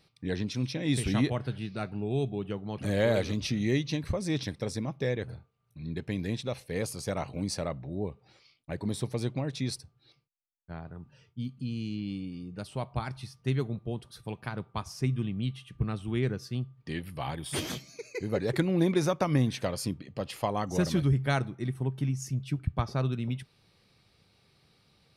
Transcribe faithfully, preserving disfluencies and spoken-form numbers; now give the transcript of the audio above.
E a gente não tinha isso. Fechar ia... a porta de, da Globo ou de alguma outra é, coisa. É, a gente ia e tinha que fazer, tinha que trazer matéria, cara. Independente da festa, se era ruim, se era boa. Aí começou a fazer com artista. Caramba. E, e da sua parte, teve algum ponto que você falou, cara, eu passei do limite, tipo na zoeira, assim? Teve vários. Teve vários. É que eu não lembro exatamente, cara, assim, pra te falar agora. Você assistiu mas... do Ricardo? Ele falou que ele sentiu que passaram do limite.